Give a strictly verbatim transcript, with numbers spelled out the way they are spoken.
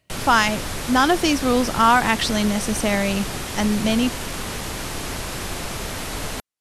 Fine. None of these rules are actually necessary, and many